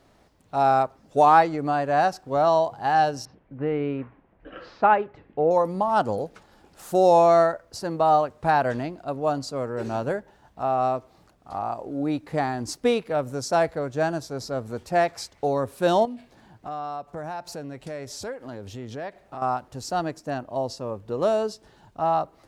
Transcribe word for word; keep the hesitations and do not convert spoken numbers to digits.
Uh, why, you might ask? Well, as the site or model for symbolic patterning of one sort or another, uh, uh, we can speak of the psychogenesis of the text or film, uh, perhaps in the case certainly of Zizek, uh, to some extent also of Deleuze, uh,